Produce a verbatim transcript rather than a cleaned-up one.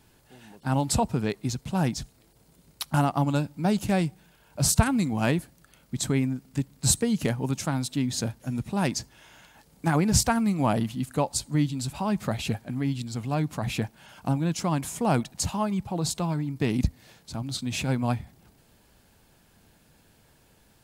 And on top of it is a plate. And I, I'm going to make a, a standing wave between the, the speaker or the transducer and the plate. Now, in a standing wave, you've got regions of high pressure and regions of low pressure. And I'm going to try and float a tiny polystyrene bead. So I'm just going to show my